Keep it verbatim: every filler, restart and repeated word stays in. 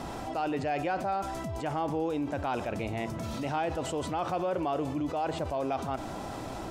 अस्पताल ले जाया गया था, जहां वो इंतकाल कर गए हैं। नहायत अफसोसनाक खबर, मारूफ गुलकार शफाउल्लाह खान